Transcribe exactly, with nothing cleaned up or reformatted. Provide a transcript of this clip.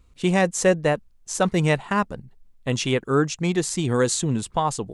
She had said that something had happened, and she had urged me to see her as soon as possible.